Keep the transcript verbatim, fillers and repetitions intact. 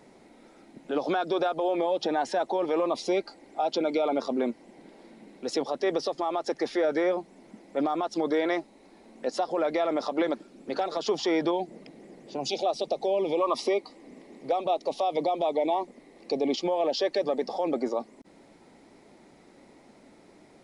ללוחמי הגדוד היה ברור מאוד שנעשה הכל ולא נפסיק עד שנגיע למחבלים. לשמחתי, בסוף מאמץ התקפי אדיר, במאמץ מודיעיני, הצלחנו להגיע למחבלים. מכאן חשוב שידעו שנמשיך לעשות הכל ולא נפסיק, גם בהתקפה וגם בהגנה, כדי לשמור על השקט והביטחון בגזרה.